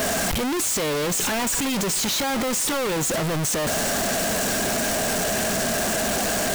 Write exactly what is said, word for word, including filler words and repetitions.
In this series, I ask leaders to share their stories of uncertainty.